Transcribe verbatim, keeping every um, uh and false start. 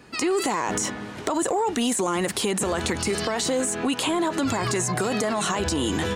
Do that. But with Oral-B's line of kids' electric toothbrushes, we can help them practice good dental hygiene